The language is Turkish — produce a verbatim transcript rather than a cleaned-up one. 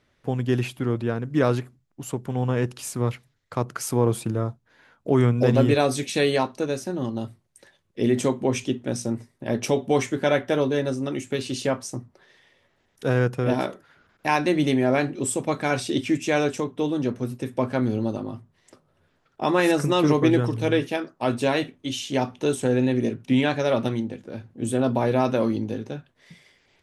onu geliştiriyordu yani. Birazcık Usopp'un ona etkisi var. Katkısı var o silaha. O yönden O da iyi. birazcık şey yaptı desene ona. Eli çok boş gitmesin. Yani çok boş bir karakter oluyor, en azından üç beş iş yapsın. Evet, evet. Ya, ya ne bileyim ya, ben Usopp'a karşı iki üç yerde çok dolunca pozitif bakamıyorum adama. Ama en Sıkıntı azından yok Robin'i hocam ya. kurtarırken acayip iş yaptığı söylenebilir. Dünya kadar adam indirdi. Üzerine bayrağı da o indirdi.